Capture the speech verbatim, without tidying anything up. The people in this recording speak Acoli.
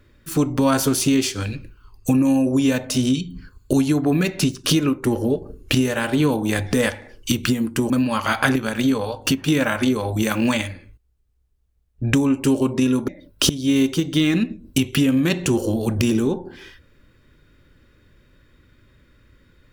Football Association onongo wi ati oyubo me tic kilo tuku pyera aryo wi adek i piem tuku me mwaka alip aryo ki pyera aryo wi ang'wen. Dul tuku odilo ki ye ki gin i piem me tuku odilo